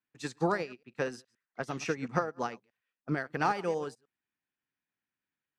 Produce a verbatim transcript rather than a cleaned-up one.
which is great because, as I'm sure you've heard, like American Idol is